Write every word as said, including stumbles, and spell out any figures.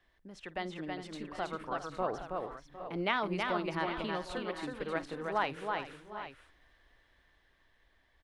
Mister Benjamin, Benjamin was too clever for us both, both. And now and he's now going he's to have penal servitude for the rest of his life. life.